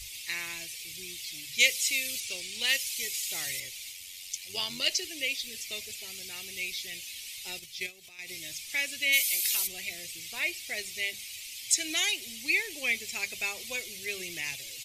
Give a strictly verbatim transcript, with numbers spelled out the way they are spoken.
as we can get to. So let's get started. While much of the nation is focused on the nomination of Joe Biden as president and Kamala Harris as vice president, tonight we're going to talk about what really matters.